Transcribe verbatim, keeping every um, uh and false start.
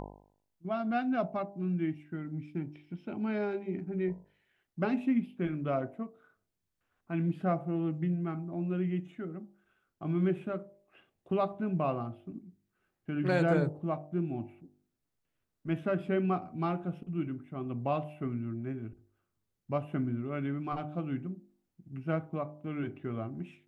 Ben, ben de apartmanında yaşıyorum işin açıkçası ama yani hani ben şey isterim daha çok. Hani misafir olur bilmem ne onları geçiyorum. Ama mesela kulaklığım bağlansın. Şöyle Evet, güzel bir evet. kulaklığım olsun. Mesela şey ma- markası duydum şu anda. Bas sömürür nedir? Bas sömürür öyle bir marka duydum. Güzel kulaklıklar üretiyorlarmış.